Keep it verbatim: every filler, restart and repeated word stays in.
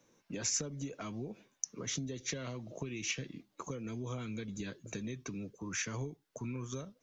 Yasabye abo bashinjacyaha gukoresha ikoranabuhanga rya internet mu kurushaho kunoza